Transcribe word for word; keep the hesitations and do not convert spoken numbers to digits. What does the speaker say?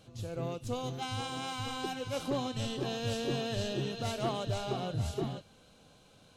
چرا تو غرق کنی ای برادر